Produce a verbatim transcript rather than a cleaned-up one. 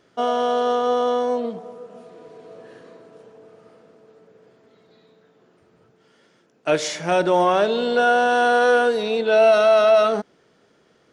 أشهد أن لا إله